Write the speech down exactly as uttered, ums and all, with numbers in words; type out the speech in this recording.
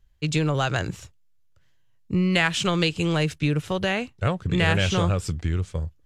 June eleventh. National Making Life Beautiful Day. Oh, could be National, National House of Beautiful.